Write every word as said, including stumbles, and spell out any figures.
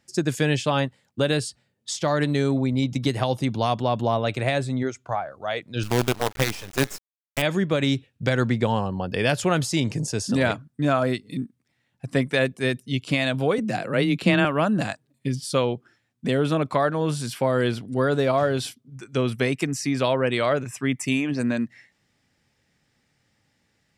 to the finish line. Let us start anew. We need to get healthy, blah, blah, blah, like it has in years prior, right? And there's a little bit more patience. It's everybody better be gone on Monday. That's what I'm seeing consistently. Yeah. No, I think that, that you can't avoid that, right? You can't outrun that. So the Arizona Cardinals, as far as where they are, is th- those vacancies already are, the three teams, and then